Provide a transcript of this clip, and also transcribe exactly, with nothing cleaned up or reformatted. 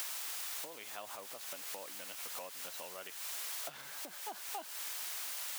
Holy hell, how have I spent forty minutes recording this already?